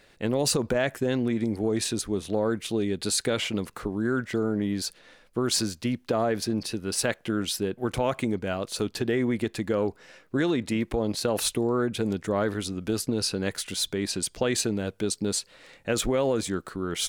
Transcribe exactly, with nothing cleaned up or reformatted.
And also back then, Leading Voices was largely a discussion of career journeys versus deep dives into the sectors that we're talking about. So today we get to go really deep on self-storage and the drivers of the business and Extra Space's place in that business, as well as your career